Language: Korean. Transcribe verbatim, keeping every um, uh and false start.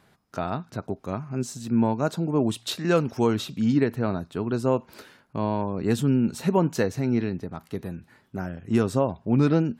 작곡가 한스 짐머가 천구백오십칠 년 구월 십이일에 태어났죠. 그래서 어, 예순세 번째 생일을 이제 맞게 된 날이어서 오늘은